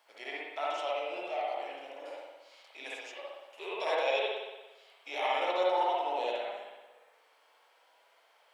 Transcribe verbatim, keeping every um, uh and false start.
Jadi tanto sabemos nunca a ver el problema y le funciona. Tú tarjeta de y a menos que